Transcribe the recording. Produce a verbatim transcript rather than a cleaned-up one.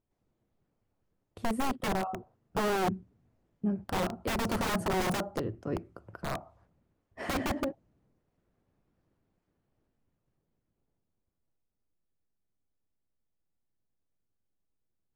気づいたら、うん、なんか英語とフランスが混ざってるというか、